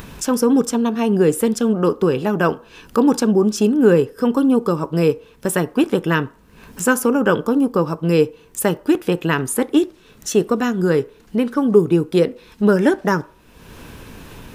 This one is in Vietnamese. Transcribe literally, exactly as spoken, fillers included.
Trong số một trăm năm mươi hai người dân trong độ tuổi lao động, có một trăm bốn mươi chín người không có nhu cầu học nghề và giải quyết việc làm. Do số lao động có nhu cầu học nghề, giải quyết việc làm rất ít, chỉ có ba người nên không đủ điều kiện mở lớp đào